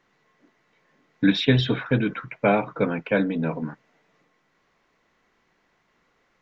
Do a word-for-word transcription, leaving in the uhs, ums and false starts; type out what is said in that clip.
Le ciel s'offrait de toutes parts comme un calme énorme.